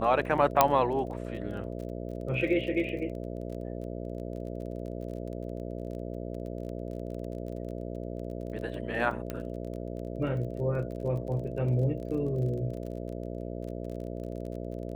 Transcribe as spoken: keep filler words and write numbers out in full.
Na hora que ia matar o maluco, filho. Eu cheguei, cheguei, cheguei. Vida de merda. Mano, tua, tua conta tá muito...